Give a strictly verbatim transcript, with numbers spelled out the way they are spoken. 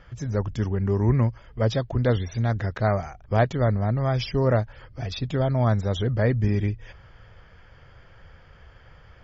Tidza kuti rwendo runo vachakunda zvisina gakava. Vati vanhu vanovashora vachiti vanowanza zvebhaibheri.